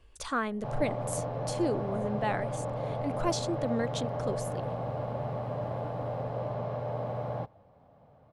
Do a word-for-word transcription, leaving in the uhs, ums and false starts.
time the prince, too, was embarrassed, and questioned the merchant closely.